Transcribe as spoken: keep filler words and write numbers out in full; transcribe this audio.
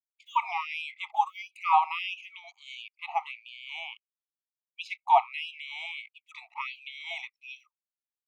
พูดไง พี่พูดว่าคราวหน้าถ้ามีอีกให้ทำอย่างงี้ ไม่ใช่ก่อนหน้านี้ พี่พูดถึงคราวนี้หรือเปล่า?